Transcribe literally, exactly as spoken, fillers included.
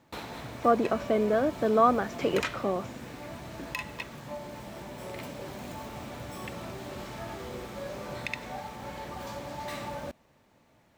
For the offender, the law must take its course.